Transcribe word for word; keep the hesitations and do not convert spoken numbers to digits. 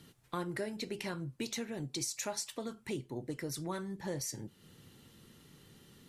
I'm going to become bitter and distrustful of people because one person.